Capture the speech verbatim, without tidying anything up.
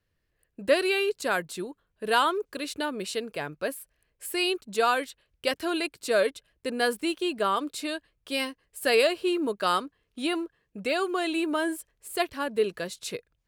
دٔریایہِ چاٹجو، Ram Krishna mission campus, Saint George Catholic church تہٕ نزدیٖکی گام چھِ کینٛہہ سیاحتی مقام یِم دیومالی منٛز سٮ۪ٹھاہ دلکش چھِ۔